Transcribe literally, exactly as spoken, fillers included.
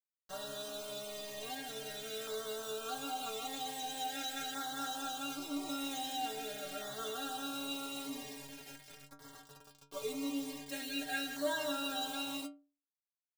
وإن رمت الأذى